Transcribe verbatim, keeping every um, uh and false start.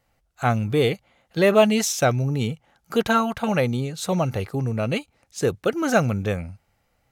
आं बे लेबानिज जामुंनि गोथाव थावनायनि समानथायखौ नुनानै जोबोद मोजां मोनदों।